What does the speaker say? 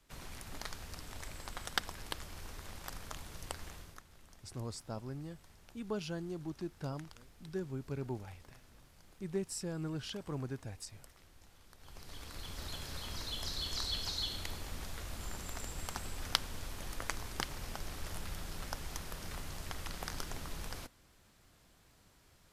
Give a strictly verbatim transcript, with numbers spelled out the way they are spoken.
ставлення і бажання бути там, де ви перебуваєте. Йдеться не лише про медитацію.